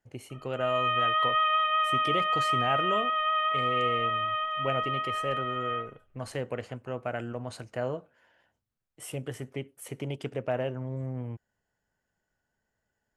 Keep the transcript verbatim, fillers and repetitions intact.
veinticinco grados de alcohol. Si quieres cocinarlo, eh, bueno, tiene que ser, no sé, por ejemplo, para el lomo salteado, siempre se, te- se tiene que preparar en un,